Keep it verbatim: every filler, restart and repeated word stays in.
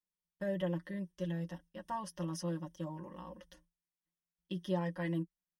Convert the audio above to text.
Pöydällä kynttilöitä ja taustalla soivat joululaulut. Ikiaikainen